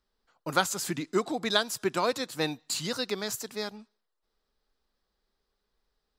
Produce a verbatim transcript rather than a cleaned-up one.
Und was das für die Ökobilanz bedeutet, wenn Tiere gemästet werden?